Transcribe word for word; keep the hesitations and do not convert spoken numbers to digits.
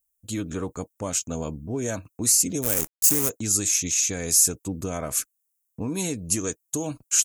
для рукопашного боя, усиливая тело и защищаясь от ударов. Умеет делать то, что